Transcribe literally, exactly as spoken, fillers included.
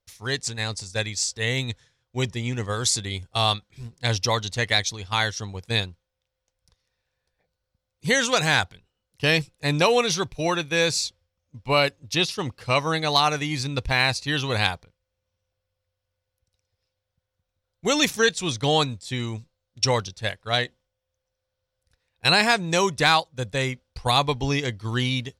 Fritz announces that he's staying with the university um, as Georgia Tech actually hires from within. Here's what happened, okay? And no one has reported this, but just from covering a lot of these in the past, here's what happened. Willie Fritz was going to Georgia Tech, right? And I have no doubt that they probably agreed